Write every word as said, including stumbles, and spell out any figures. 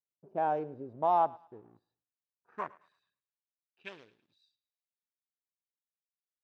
Italians as mobsters, crooks, killers.